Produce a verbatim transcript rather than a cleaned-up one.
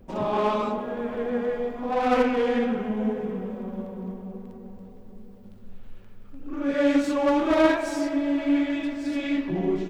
Resurrexit sicut